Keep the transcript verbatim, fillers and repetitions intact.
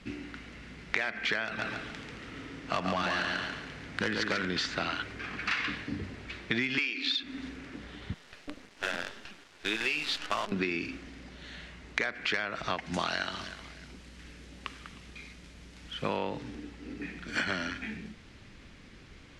capture of Maya. That is called Nisthana. Release. Uh, release from the capture of Maya. So, uh,